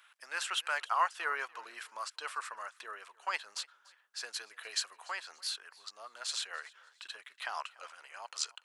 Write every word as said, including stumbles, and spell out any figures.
In this respect, our theory of belief must differ from our theory of acquaintance, since in the case of acquaintance, it was not necessary to take account of any opposite.